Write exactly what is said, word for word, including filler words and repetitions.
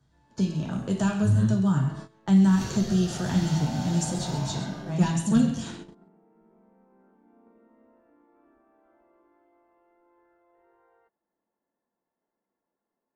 Thank you. That wasn't mm-hmm. the one. And that could be for anything, any situation, right? Yeah. So when,